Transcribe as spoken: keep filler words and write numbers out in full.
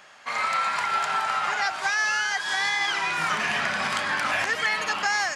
For the bridesmaids! Who's reading the book?